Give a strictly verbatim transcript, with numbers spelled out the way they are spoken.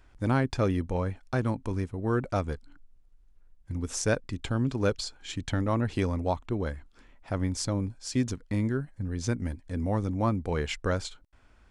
Then I tell you, boy, I don't believe a word of it." And with set, determined lips, she turned on her heel and walked away, having sown seeds of anger and resentment in more than one boyish breast.